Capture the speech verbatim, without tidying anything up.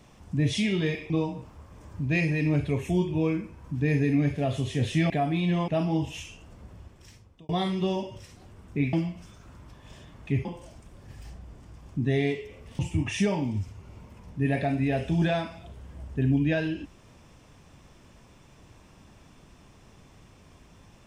decirle desde nuestro fútbol, desde nuestra asociación Camino, estamos tomando el que de construcción de la candidatura del Mundial